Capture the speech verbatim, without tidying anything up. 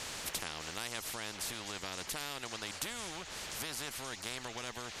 town. And I have friends who live out of town, and when they do visit for a game or whatever,